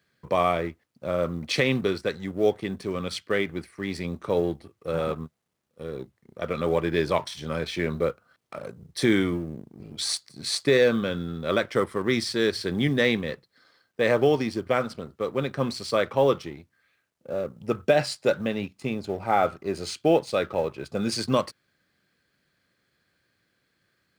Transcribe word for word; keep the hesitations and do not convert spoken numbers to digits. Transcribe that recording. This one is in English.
by um, chambers that you walk into and are sprayed with freezing cold. Um, uh, I don't know what it is, oxygen, I assume, but uh, to st- STEM and electrophoresis and you name it, they have all these advancements. But when it comes to psychology, uh, the best that many teams will have is a sports psychologist. And this is not